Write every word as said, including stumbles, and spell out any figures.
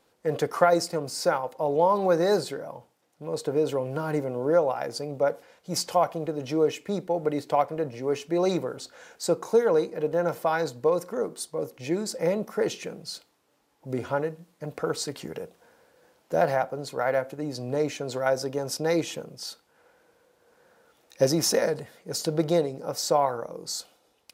and to Christ himself, along with Israel. Most of Israel not even realizing, but he's talking to the Jewish people, but he's talking to Jewish believers. So clearly it identifies both groups, both Jews and Christians, will be hunted and persecuted. That happens right after these nations rise against nations. As he said, it's the beginning of sorrows.